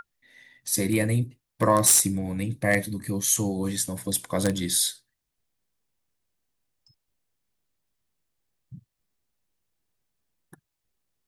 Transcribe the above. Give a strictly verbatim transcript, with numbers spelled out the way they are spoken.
Seria nem próximo, nem perto do que eu sou hoje se não fosse por causa disso.